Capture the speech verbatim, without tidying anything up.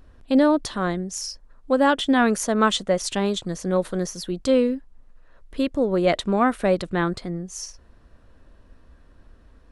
In old times, without knowing so much of their strangeness and awfulness as we do, people were yet more afraid of mountains.